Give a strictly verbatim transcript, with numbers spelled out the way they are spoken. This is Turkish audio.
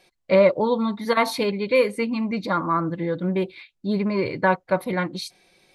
E, olumlu güzel şeyleri zihnimde canlandırıyordum. Bir yirmi dakika falan işte